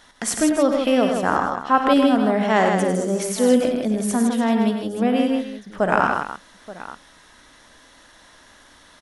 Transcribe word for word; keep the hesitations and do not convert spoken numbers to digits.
A sprinkle of hail fell, hopping on their heads as they stood in the sunshine making ready to put off.